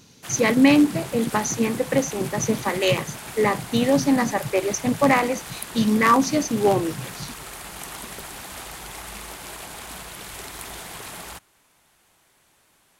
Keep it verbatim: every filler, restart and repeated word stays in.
Inicialmente, el paciente presenta cefaleas, latidos en las arterias temporales y náuseas y vómitos.